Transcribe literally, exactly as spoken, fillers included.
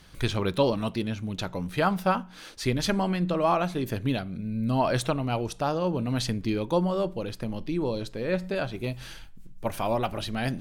que sobre todo no tienes mucha confianza, si en ese momento lo hablas y le dices, mira, no, esto no me ha gustado, pues no me he sentido cómodo por este motivo, este, este, así que por favor, la próxima vez